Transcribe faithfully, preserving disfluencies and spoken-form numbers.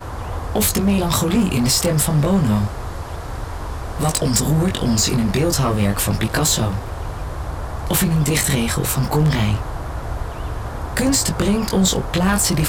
Of de melancholie in de stem van Bono. Wat ontroert ons in een beeldhouwwerk van Picasso? Of in een dichtregel van Komrij? Kunst brengt ons op plaatsen die